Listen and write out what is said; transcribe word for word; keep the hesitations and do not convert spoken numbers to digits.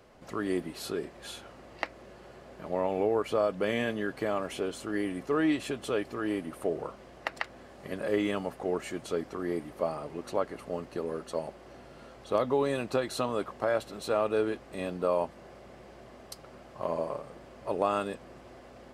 three eighty-six. And we're on the lower side band. Your counter says three eighty-three. It should say three eighty-four. And A M, of course, should say three eighty-five. Looks like it's one kilohertz off. So I'll go in and take some of the capacitance out of it and uh, uh, align it